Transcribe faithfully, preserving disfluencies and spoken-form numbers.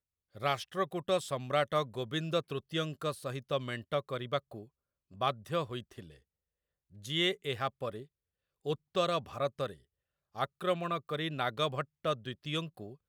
ରାଷ୍ଟ୍ରକୂଟ ସମ୍ରାଟ ଗୋବିନ୍ଦ ତୃତୀୟଙ୍କ ସହିତ ମେଣ୍ଟ କରିବାକୁ ବାଧ୍ୟ ହୋଇଥିଲେ, ଯିଏ ଏହା ପରେ ଉତ୍ତର ଭାରତରେ ଆକ୍ରମଣ କରି ନାଗଭଟ୍ଟ ଦ୍ୱିତୀୟଙ୍କୁ